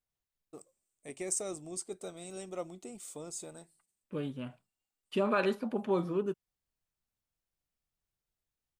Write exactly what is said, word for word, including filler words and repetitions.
É que essas músicas também lembram muito a infância, né? Pois é. Tinha a Valesca Popozuda.